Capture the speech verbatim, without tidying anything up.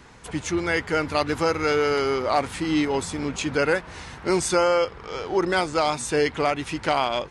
Suspiciune că într-adevăr ar fi o sinucidere, însă urmează a se clarifica.